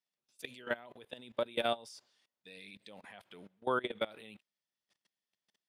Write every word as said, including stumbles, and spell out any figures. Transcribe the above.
figure out with anybody else. They don't have to worry about any